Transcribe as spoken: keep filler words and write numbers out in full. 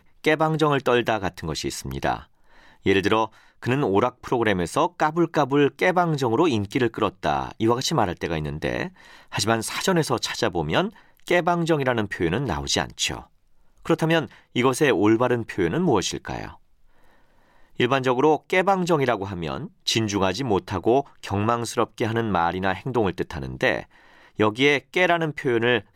깨방정을 떨다 같은 것이 있습니다. 예를 들어 그는 오락 프로그램에서 까불까불 깨방정으로 인기를 끌었다, 이와 같이 말할 때가 있는데, 하지만 사전에서 찾아보면 깨방정이라는 표현은 나오지 않죠. 그렇다면 이것의 올바른 표현은 무엇일까요? 일반적으로 깨방정이라고 하면 진중하지 못하고 경망스럽게 하는 말이나 행동을 뜻하는데, 여기에 깨라는 표현을